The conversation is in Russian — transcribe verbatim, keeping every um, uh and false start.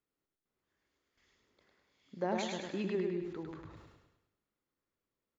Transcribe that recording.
Даша игры ютуб.